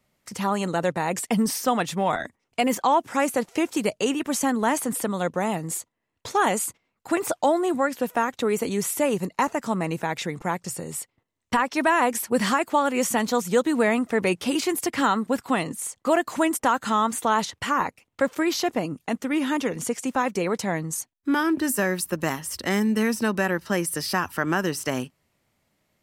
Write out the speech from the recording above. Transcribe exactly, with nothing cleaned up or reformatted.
Italian leather bags, and so much more. And is all priced at fifty to eighty percent less than similar brands. Plus, Quince only works with factories that use safe and ethical manufacturing practices. Pack your bags with high-quality essentials you'll be wearing for vacations to come with Quince. Go to quince.com slash pack for free shipping and three sixty-five day returns. Mom deserves the best, and there's no better place to shop for Mother's Day